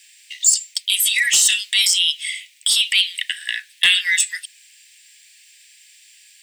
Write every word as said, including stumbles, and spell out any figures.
If you're so busy keeping uh, hours working